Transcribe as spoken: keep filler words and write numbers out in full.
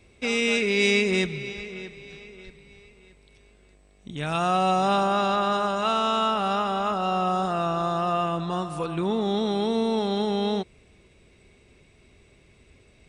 يا مظلوم